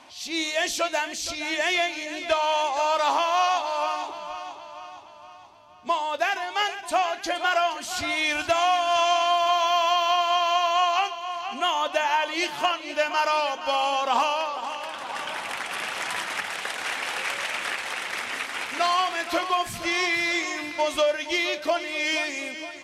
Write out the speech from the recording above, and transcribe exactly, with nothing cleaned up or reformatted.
شیعه شدم شیعه این دارها، مادر من تا که مرا شیر داد، ناد علی خوانده مرا بارها. نام تو گفتیم بزرگی کنیم،